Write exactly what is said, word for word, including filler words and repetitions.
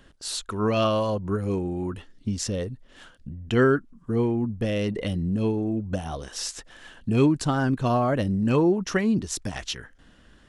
"Scrub road," he said. "Dirt road bed and no ballast. No time card and no train dispatcher."